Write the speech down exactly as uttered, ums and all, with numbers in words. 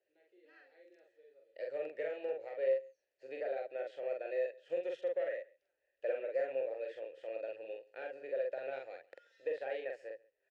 এখন গ্রাম্যভাবে যদি গেলে আপনার সমাধানে সন্তুষ্ট করে তাহলে আমরা গ্রাম্যভাবে সমাধান হবো, আর যদি গেলে তা না হয় দেশ আইন আছে,